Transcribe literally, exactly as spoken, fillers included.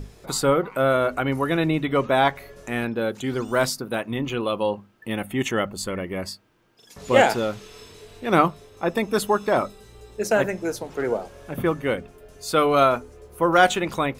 Episode. Uh, I mean, we're gonna need to go back and uh, do the rest of that ninja level in a future episode, I guess. But yeah. uh, you know, I think this worked out. This I, I think this went pretty well. I feel good. So uh, for Ratchet and Clank